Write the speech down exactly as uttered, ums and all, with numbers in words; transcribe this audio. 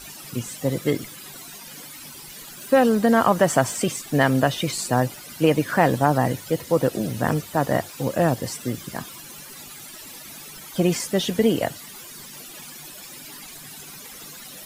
visste vi. Följderna av dessa sistnämnda kyssar blev i själva verket både oväntade och ödesdigra. Christers brev.